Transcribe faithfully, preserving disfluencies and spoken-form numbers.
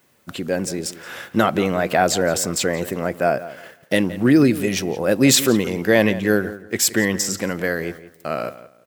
Cubensis, not being like Azarescence or anything like that, and really visual, at least for me. And granted, your experience is going to vary uh,